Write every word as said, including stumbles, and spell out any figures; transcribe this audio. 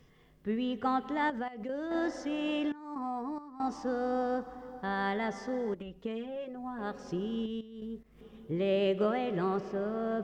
Puis quand la vague s'élance à l'assaut des quais noircis, les goélands se